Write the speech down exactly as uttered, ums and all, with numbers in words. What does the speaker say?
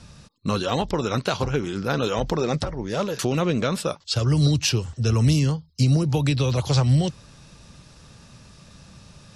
Nos llevamos por delante a Jorge Vilda y nos llevamos por delante a Rubiales. Fue una venganza. Se habló mucho de lo mío y muy poquito de otras cosas. Muy